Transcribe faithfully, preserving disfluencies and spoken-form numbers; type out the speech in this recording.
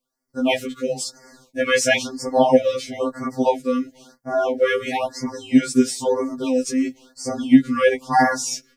enough, of course. In my sections tomorrow, I'll show a couple of them, uh, where we actually use this sort of ability, so that you can write a class